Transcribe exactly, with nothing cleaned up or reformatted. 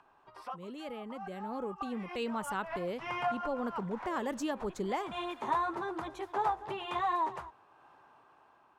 வெளியற என்ன தினம் ரொட்டியும் முட்டையுமா சாப்பிட்டு இப்போ உனக்கு முட்டை அலர்ஜியா போச்சுல்ல?